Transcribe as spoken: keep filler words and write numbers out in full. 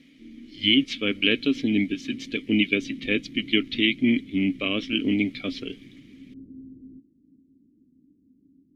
Je zwei Blätter sind im Besitz der Universitätsbibliotheken in Basel und in Kassel.